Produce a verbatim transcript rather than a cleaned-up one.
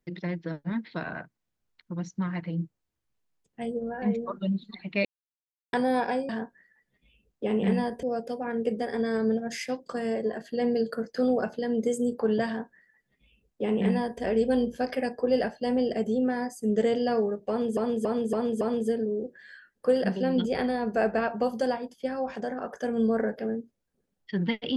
بتاعت زمان ف... فبسمعها تاني. ايوه انت ايوه. برضه نفس الحكاية؟ انا ايوه، يعني مم. انا تو- طبعا جدا انا من عشاق الافلام الكرتون وافلام ديزني كلها. يعني مم. انا تقريبا فاكره كل الافلام القديمه، سندريلا ورابنزل وكل الافلام بالظبط. دي انا ب- ب- بفضل اعيد فيها واحضرها اكتر من مره كمان. تصدقي